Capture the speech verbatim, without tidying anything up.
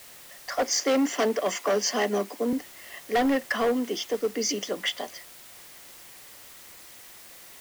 Trotzdem fand auf Golzheimer Grund lange kaum dichtere Besiedlung statt.